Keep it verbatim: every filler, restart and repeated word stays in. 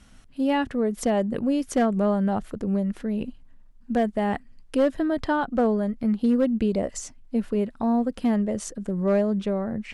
He afterwards said that we sailed well enough with the wind free, but that, give him a taut bowline and he would beat us, if we had all the canvas of the Royal George.